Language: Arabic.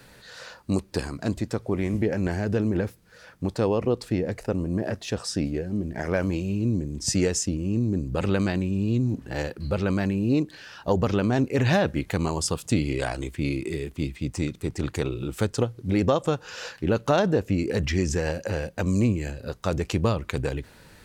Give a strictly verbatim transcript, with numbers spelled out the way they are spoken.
متهم. أنت تقولين بأن هذا الملف متورط في أكثر من مئة شخصية، من إعلاميين، من سياسيين، من برلمانيين برلمانيين أو برلمان إرهابي كما وصفتيه يعني في في في في تلك الفترة، بالإضافة إلى قادة في أجهزة أمنية، قادة كبار كذلك.